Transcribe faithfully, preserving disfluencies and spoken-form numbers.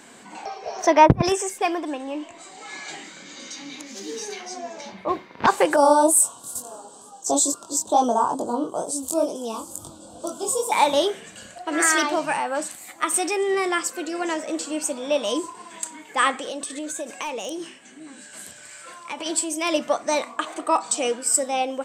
So guys, at least it's the same with the minion. Oh, off it goes. So she's just playing with that at the moment. Well, she's throwing it in the air. But this is Ellie. I'm a sleepover arrows. I said in the last video when I was introducing Lily that I'd be introducing Ellie. I'd be introducing Ellie, but then I forgot to. So then